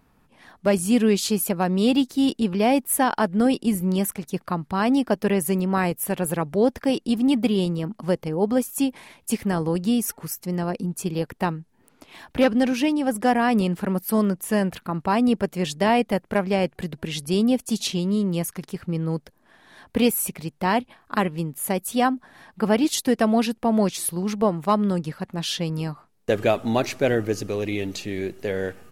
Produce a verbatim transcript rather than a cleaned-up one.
базирующаяся в Америке, является одной из нескольких компаний, которая занимается разработкой и внедрением в этой области технологий искусственного интеллекта. При обнаружении возгорания информационный центр компании подтверждает и отправляет предупреждение в течение нескольких минут. Пресс-секретарь Арвинд Сатьям говорит, что это может помочь службам во многих отношениях.